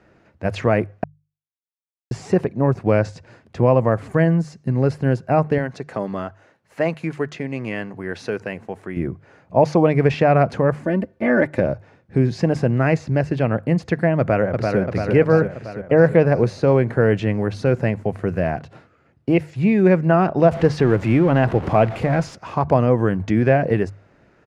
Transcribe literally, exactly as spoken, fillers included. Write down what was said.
That's right, Pacific Northwest. To all of our friends and listeners out there in Tacoma, thank you for tuning in. We are so thankful for you. Also want to give a shout out to our friend Erica, who sent us a nice message on our Instagram about our episode, about, about, The Giver. About, about, about, Erica, that was so encouraging. We're so thankful for that. If you have not left us a review on Apple Podcasts, hop on over and do that. It is